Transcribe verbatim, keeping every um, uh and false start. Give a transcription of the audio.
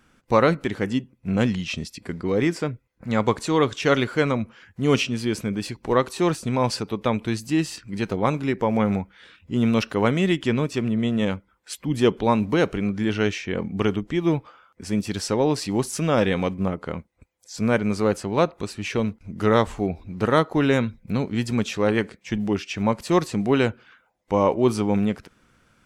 Пора переходить на личности, как говорится. Об актерах. Чарли Хэннам, не очень известный до сих пор актер, снимался то там, то здесь, где-то в Англии, по-моему, и немножко в Америке, но, тем не менее, студия «План Б», принадлежащая Брэду Питту, заинтересовалась его сценарием, однако. Сценарий называется «Влад», посвящен графу Дракуле. Ну, видимо, человек чуть больше, чем актер, тем более по отзывам некоторых